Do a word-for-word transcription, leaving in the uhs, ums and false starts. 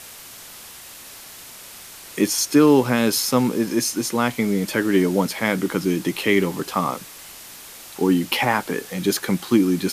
it still has some, it's, it's lacking the integrity it once had because it decayed over time. Or you cap it and just completely just